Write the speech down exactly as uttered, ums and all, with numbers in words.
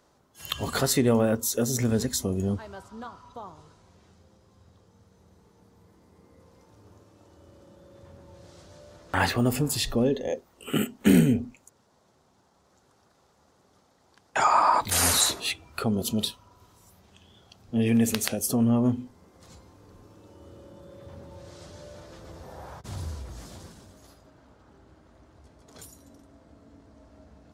Oh, krass, wie der aber als erstes Level sechs war wieder. Ah, ich hundertfünfzig Gold, ey. Ja, was? Ich komme jetzt mit. Wenn ich den nächsten Sidestone habe.